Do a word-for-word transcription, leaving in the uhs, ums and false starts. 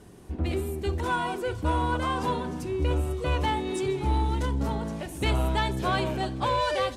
Bist du Kreisel oder rot? Bist lebendig oder tot? Bist ein Teufel oder